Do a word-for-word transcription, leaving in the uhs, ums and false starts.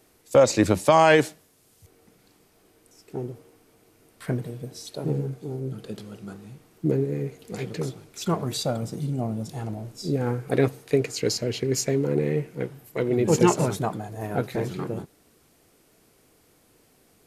Firstly, for five. It's kind of primitivist. I don't yeah. know. Um, not Edouard Manet. Manet. I don't, like it's not Rousseau, is it? You can ignore it as animals. Yeah, I don't think it's Rousseau. Should we say Manet? I, I, we need well, to it's, say not, oh, it's not Manet. I okay. It's not Manet.